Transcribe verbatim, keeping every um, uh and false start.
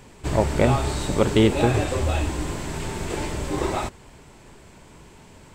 Oke, seperti itu.